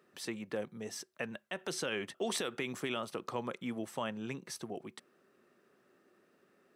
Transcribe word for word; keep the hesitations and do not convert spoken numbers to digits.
so you don't miss an episode. Also at being freelance dot com, you will find links to what we do.